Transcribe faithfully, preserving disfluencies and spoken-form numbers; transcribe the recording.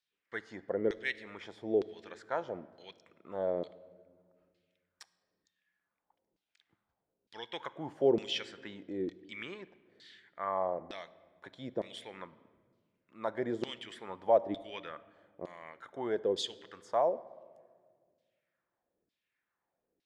пойти про мероприятие, мы сейчас в лоб вот расскажем. Вот, э, про то, какую форму сейчас это э, имеет. Э, да, какие там условно на горизонте условно два-три года, э, какой у этого всего потенциал.